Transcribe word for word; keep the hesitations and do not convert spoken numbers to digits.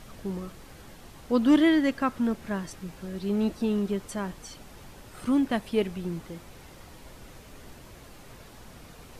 acum. O durere de cap năprasnică, rinichii înghețați, fruntea fierbinte.